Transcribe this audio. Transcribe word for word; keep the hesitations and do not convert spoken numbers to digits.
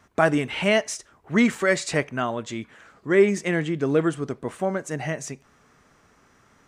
By the enhanced refresh technology, Raze Energy delivers with a performance-enhancing